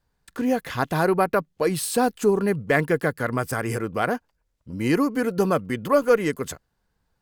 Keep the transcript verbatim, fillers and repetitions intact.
सक्रिय खाताहरूबाट पैसा चोर्ने ब्याङ्कका कर्मचारीहरूद्वारा मेरो विरुद्धमा विद्रोह गरिएको छ।